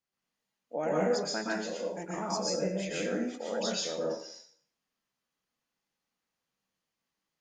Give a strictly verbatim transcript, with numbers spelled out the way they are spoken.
Water was plentiful and also a luxuriant forest growth.